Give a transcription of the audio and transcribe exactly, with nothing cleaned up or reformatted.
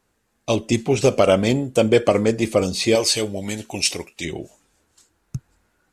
El tipus de parament també permet diferenciar el seu moment constructiu.